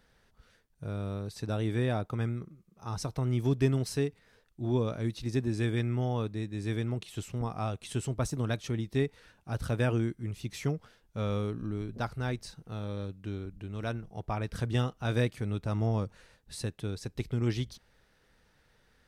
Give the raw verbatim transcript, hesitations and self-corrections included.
euh, c'est d'arriver à quand même à un certain niveau dénoncer ou euh, à utiliser des événements, euh, des, des événements qui se sont, à, qui se sont passés dans l'actualité à travers une fiction. Euh, le Dark Knight euh, de, de Nolan en parlait très bien avec notamment euh, cette, cette technologie qui...